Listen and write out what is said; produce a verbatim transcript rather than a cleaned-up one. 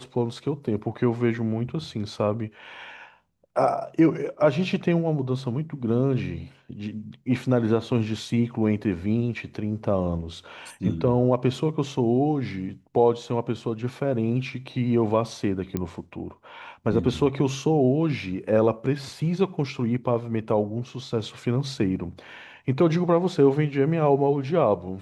planos que eu tenho, porque eu vejo muito assim, sabe? A, eu, a gente tem uma mudança muito grande de, em finalizações de ciclo entre vinte e trinta anos. Sim, Então, a pessoa que eu sou hoje pode ser uma pessoa diferente que eu vá ser daqui no futuro. Mas a pessoa que uhum, eu sou hoje, ela precisa construir e pavimentar algum sucesso financeiro. Então, eu digo para você, eu vendi a minha alma ao diabo.